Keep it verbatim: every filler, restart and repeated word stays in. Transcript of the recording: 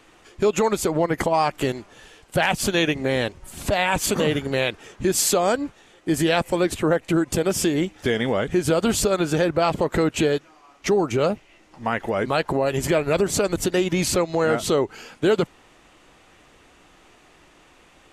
He'll join us at one o'clock, and fascinating man. Fascinating man. His son is the athletics director at Tennessee. Danny White. His other son is the head basketball coach at Georgia. Mike White. Mike White. He's got another son that's an A D somewhere. Yeah. So they're the